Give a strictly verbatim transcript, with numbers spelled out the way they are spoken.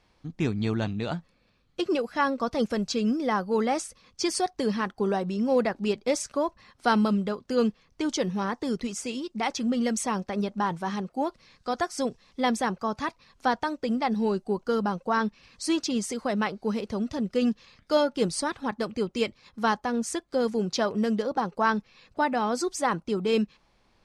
tiểu nhiều lần nữa. Ích niệu khang có thành phần chính là Goles, chiết xuất từ hạt của loài bí ngô đặc biệt Escop và mầm đậu tương, tiêu chuẩn hóa từ Thụy Sĩ, đã chứng minh lâm sàng tại Nhật Bản và Hàn Quốc, có tác dụng làm giảm co thắt và tăng tính đàn hồi của cơ bàng quang, duy trì sự khỏe mạnh của hệ thống thần kinh, cơ kiểm soát hoạt động tiểu tiện và tăng sức cơ vùng chậu nâng đỡ bàng quang, qua đó giúp giảm tiểu đêm,